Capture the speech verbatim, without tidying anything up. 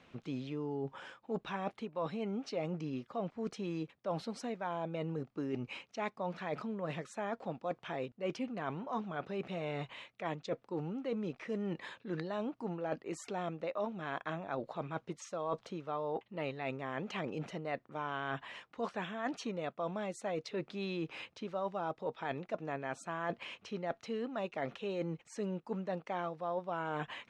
ตีอยู่รูปภาพที่บ่เห็นแจ้งดีของผู้ที่ต้องสงสัยว่าแม่นมือปืนจากกองถ่ายของหน่วยรักษาความปลอดภัยได้ถูกนำออกมาเผยแพร่การจับกุมได้มีขึ้นหลุนหลังกลุ่มรัฐอิสลามได้ออกมาอ้างเอาความรับผิดชอบที่เว้าในรายงานทางอินเทอร์เน็ตว่าพวกทหารที่แนวเป้าหมายใส่เทอร์กีที่เว้าว่าผัวพันกับนานาชาติที่นับถือไม้กางเขนซึ่งกลุ่มดังกล่าวเว้าว่า